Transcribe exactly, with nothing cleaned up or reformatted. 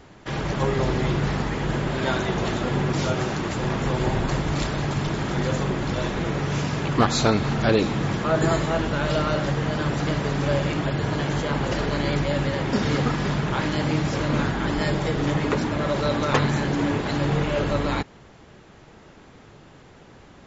قوله يعني محسن علي. قال قال تعالى قال حدثنا مسلم بن ابراهيم حدثنا هشام حدثنا يحيى بن ابي كثير عن ابي مسلم عن ابي مسلم رضي الله عنه ان النبي رضي الله عنه